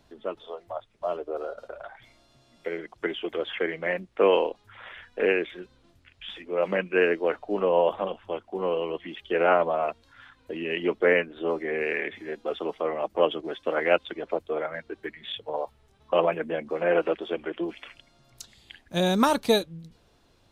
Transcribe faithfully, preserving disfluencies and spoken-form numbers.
senz'altro sono rimasti male per, per, per il suo trasferimento. Eh, sicuramente qualcuno, qualcuno lo fischierà, ma io penso che si debba solo fare un applauso a questo ragazzo che ha fatto veramente benissimo con la maglia bianconera, ha dato sempre tutto. Eh, Mark,